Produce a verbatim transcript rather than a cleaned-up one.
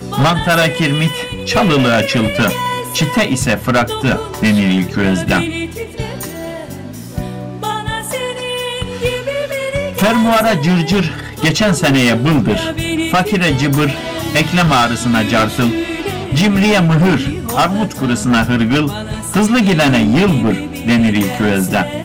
Mantara kirmit çalılığa çıltı, çite ise fıraktı denir ilk özlem. Fermuara cırcır geçen seneye bıldır, fakire cıbır eklem ağrısına cartıl, cimriye mıhır armut kurusuna hırgıl, hızlı gidene yılbır denir ilk özlem.